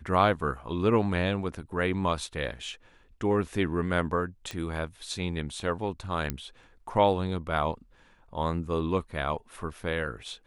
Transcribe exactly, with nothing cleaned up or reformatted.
driver, a little man with a gray mustache. Dorothy remembered to have seen him several times crawling about on the lookout for fares.